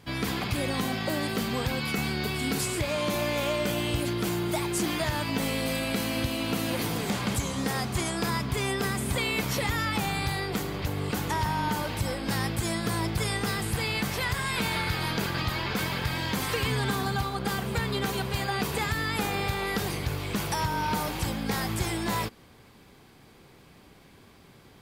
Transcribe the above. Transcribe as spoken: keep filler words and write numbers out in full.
Get on earth and work if you say that you love me. Didn't I, didn't I, didn't I see you crying? Oh, didn't I, didn't I, didn't I see you crying? Feeling all alone without a friend, you know you feel like dying. Oh, didn't I, didn't I